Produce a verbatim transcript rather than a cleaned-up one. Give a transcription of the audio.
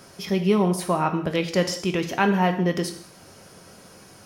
Regierungsvorhaben berichtet, die durch anhaltende Dis